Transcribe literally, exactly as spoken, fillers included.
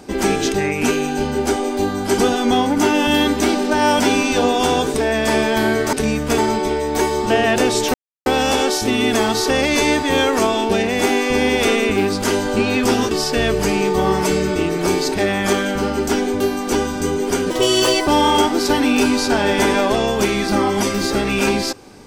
each day. The moment be cloudy or fair, people, let us trust in our Savior always. He will bless everyone in His care. Keep on the sunny side, always on the sunny side.